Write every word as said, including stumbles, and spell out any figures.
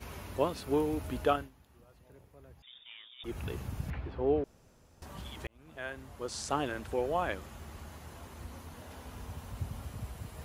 Once we'll be done, deeply. His whole heaving and was silent for a while.